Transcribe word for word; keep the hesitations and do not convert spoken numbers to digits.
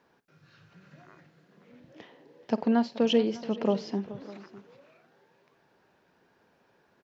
Так у нас тоже есть вопросы.